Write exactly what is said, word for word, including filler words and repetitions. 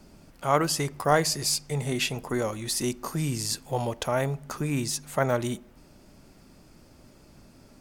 How to say crisis in Haitian Creole? You say crise. One more time, crise. Finally,